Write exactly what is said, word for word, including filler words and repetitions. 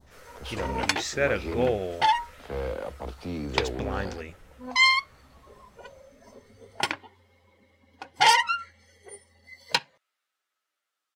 You know, when you set a goal just blindly,